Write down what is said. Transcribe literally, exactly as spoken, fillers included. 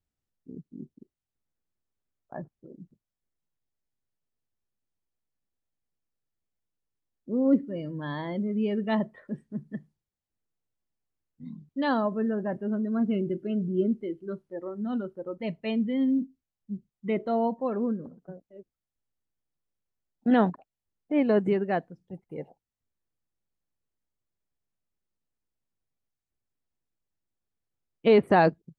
Sí, sí, sí, bastante. Uy, fue madre, diez gatos. No, pues los gatos son demasiado independientes. Los perros no, los perros dependen de todo por uno. Entonces, no, sí, los diez gatos prefiero. Exacto.